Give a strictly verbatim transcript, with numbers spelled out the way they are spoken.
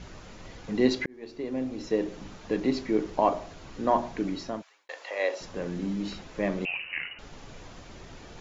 In this previous statement, he said the dispute ought not to be something that tears the Lee family.